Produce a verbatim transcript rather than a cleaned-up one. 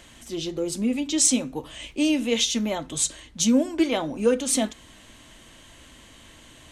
de dois mil e vinte e cinco e investimentos de um bilhão e oitocentos